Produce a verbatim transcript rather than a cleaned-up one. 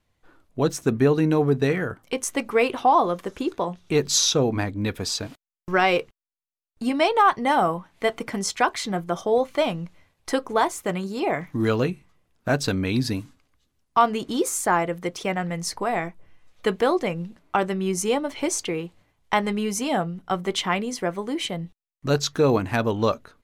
What's the building over there? It's the Great Hall of the People. It's so magnificent. Right. You may not know that the construction of the whole thing took less than a year. Really? That's amazing. On the east side of the Tiananmen Square, the building are the Museum of History and the Museum of the Chinese Revolution. Let's go and have a look.